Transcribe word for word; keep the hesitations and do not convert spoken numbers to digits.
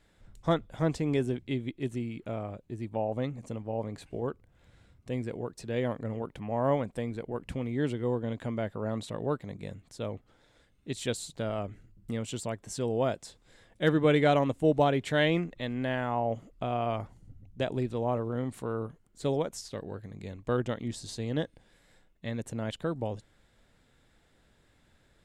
hunt hunting is a, is a, uh, is evolving. It's an evolving sport. Things that work today aren't going to work tomorrow, and things that worked twenty years ago are going to come back around and start working again. So it's just uh, you know, it's just like the silhouettes. Everybody got on the full body train, and now uh, that leaves a lot of room for silhouettes to start working again. Birds aren't used to seeing it, and it's a nice curveball.